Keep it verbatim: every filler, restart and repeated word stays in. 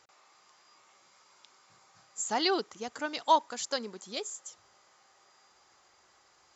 салют я кроме okko что нибудь есть